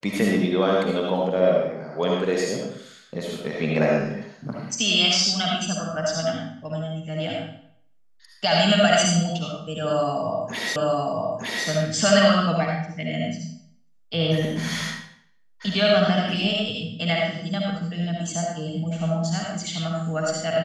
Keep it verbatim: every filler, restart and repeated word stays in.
pizza individual que uno compra a buen precio es, es bien grande, ¿no? Sí, es una pizza por persona, comen en Italia. Que a mí me parece mucho, pero, pero son, son de buen comer los italianos. Eh, y te voy a contar que en Argentina, por ejemplo, hay una pizza que es muy famosa, que se llama Fugaceta